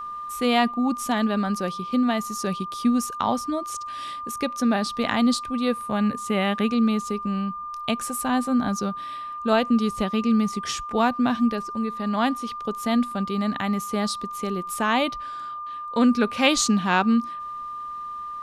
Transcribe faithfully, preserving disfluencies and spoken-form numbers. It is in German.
sehr gut sein, wenn man solche Hinweise, solche Cues ausnutzt. Es gibt zum Beispiel eine Studie von sehr regelmäßigen Exercisern, also Leuten, die sehr regelmäßig Sport machen, dass ungefähr neunzig Prozent von denen eine sehr spezielle Zeit und Location haben,